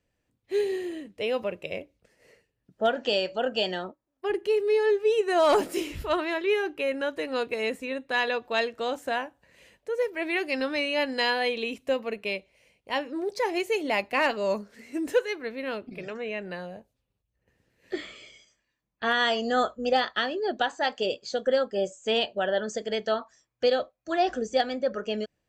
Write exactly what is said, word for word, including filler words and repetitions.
Te digo por qué. ¿Por qué? ¿Por qué no? Porque me olvido, tipo, me olvido que no tengo que decir tal o cual cosa. Entonces prefiero que no me digan nada y listo, porque muchas veces la cago. Entonces prefiero que no me digan nada. Ay, no, mira, a mí me pasa que yo creo que sé guardar un secreto, pero pura y exclusivamente porque me